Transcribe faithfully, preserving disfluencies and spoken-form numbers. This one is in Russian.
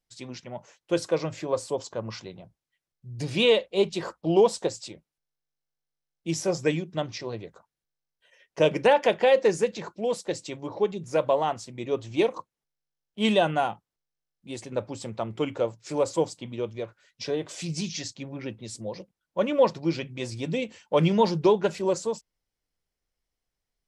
Всевышнему, то есть, скажем, философское мышление. Две этих плоскости и создают нам человека. Когда какая-то из этих плоскостей выходит за баланс и берет вверх, или она, если, допустим, там только философски берет вверх, человек физически выжить не сможет. Он не может выжить без еды, он не может долго философски